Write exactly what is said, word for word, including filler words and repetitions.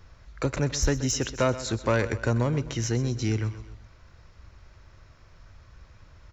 Как написать диссертацию по экономике за неделю?